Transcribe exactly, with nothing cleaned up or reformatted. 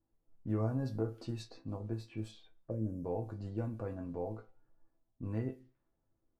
Johannes Baptist Norbertus Pijnenborg, dit Jan Pijnenborg, naît